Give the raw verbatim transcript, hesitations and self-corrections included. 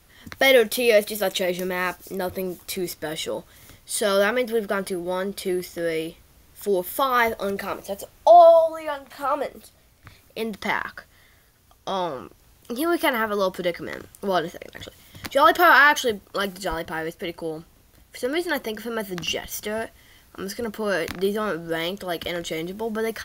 Better tier is just a treasure map, nothing too special. So that means we've gone to one, two, three, four, five uncommons. That's all the uncommons in the pack. Um, here we kind of have a little predicament. Well, in a second, actually. Jolly Pirate, I actually like the Jolly Pirate. It's pretty cool. For some reason, I think of him as a Jester. I'm just gonna put these aren't ranked like interchangeable, but they